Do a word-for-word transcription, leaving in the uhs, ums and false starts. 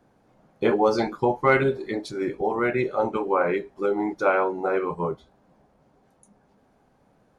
It was incorporated into the already underway Bloomingdale neighborhood.